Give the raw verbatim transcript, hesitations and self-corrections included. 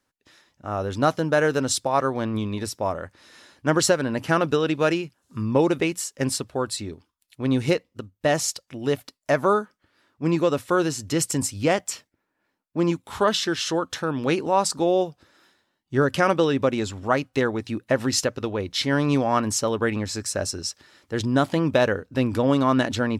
Uh, there's nothing better than a spotter when you need a spotter. Number seven, an accountability buddy motivates and supports you. When you hit the best lift ever, when you go the furthest distance yet, when you crush your short-term weight loss goal, your accountability buddy is right there with you every step of the way, cheering you on and celebrating your successes. There's nothing better than going on that journey